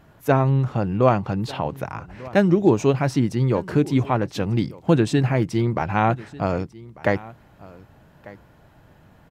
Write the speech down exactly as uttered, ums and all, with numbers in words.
脏、很乱、很吵杂。但如果说它是已经有科技化的整理，或者是它已经把它呃改。